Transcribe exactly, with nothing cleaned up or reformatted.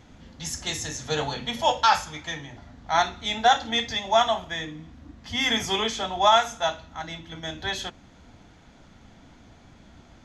these cases very well. Before us, we came in. And in that meeting, one of the key resolutions was that an implementation